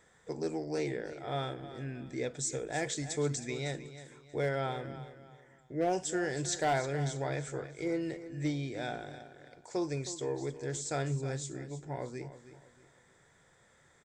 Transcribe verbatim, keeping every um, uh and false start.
a little later um, in the episode, actually towards the end, where um, Walter and Skylar, his wife, are in the uh, clothing store with their son who has cerebral palsy.